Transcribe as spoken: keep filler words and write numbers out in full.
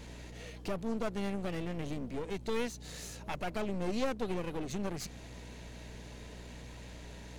que apunta a tener un Canelones limpio. Esto es atacarlo inmediato, que la recolección de residuos